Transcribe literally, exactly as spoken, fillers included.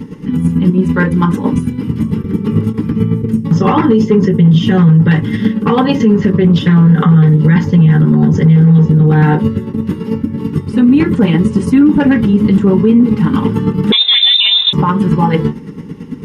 in these birds' muscles. So all of these things have been shown, but all of these things have been shown on resting animals and animals in the lab. So Mir plans to soon put her geese into a wind tunnel. Responses while they